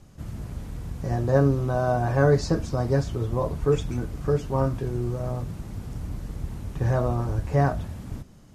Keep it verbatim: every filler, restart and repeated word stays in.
And then uh, Harry Simpson, I guess, was well, the first first one to uh, to have a, a cat.